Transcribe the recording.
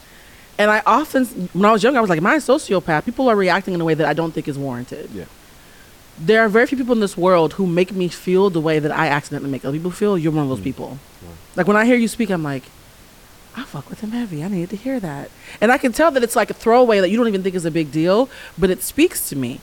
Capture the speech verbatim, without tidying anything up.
And I often, when I was younger, I was like, am I a sociopath? People are reacting in a way that I don't think is warranted. Yeah. There are very few people in this world who make me feel the way that I accidentally make other people feel. You're one of those mm. people. Yeah. Like when I hear you speak, I'm like, I fuck with him heavy. I needed to hear that. And I can tell that it's like a throwaway that you don't even think is a big deal, but it speaks to me.